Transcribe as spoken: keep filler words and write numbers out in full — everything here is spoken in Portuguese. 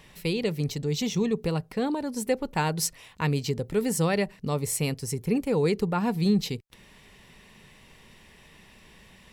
Feira, vinte e dois de julho, pela Câmara dos Deputados, a medida provisória novecentos e trinta e oito barra vinte.